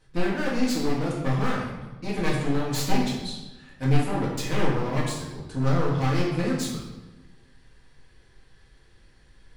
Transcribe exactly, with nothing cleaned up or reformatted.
They are not easily left behind, even after long stages, and they form a terrible obstacle to our high advancement.